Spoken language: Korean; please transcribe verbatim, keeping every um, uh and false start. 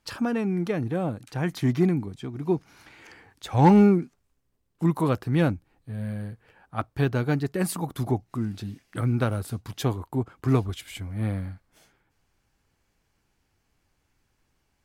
참아내는 게 아니라 잘 즐기는 거죠. 그리고 정 울 것 같으면 에, 앞에다가 이제 댄스곡 두 곡을 이제 연달아서 붙여갖고 불러보십시오. 예.